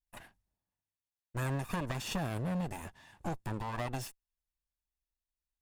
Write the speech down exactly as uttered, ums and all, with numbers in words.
Men själva kärnan i det uppenbarades